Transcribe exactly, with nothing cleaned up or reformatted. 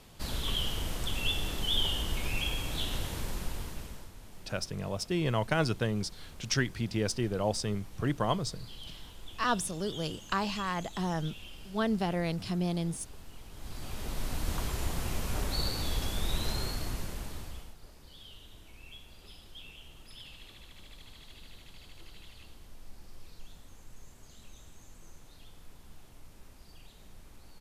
Testing L S D and all kinds of things to treat P T S D that all seem pretty promising. Absolutely. I had um, one veteran come in and